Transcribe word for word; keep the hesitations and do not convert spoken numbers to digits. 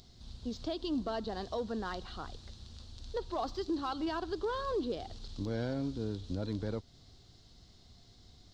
He's taking Budge on an overnight hike. The frost isn't hardly out of the ground yet. Well, there's nothing better.